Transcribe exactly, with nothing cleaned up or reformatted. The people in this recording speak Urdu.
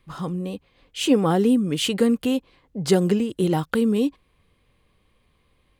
ہم نے شمالی مشیگن کے جنگلی علاقے میں